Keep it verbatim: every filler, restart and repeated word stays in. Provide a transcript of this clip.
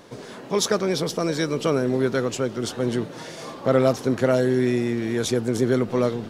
Polska to nie są Stany Zjednoczone. Mówię to jako człowiek, który spędził parę lat w tym kraju i jest jednym z niewielu Polaków,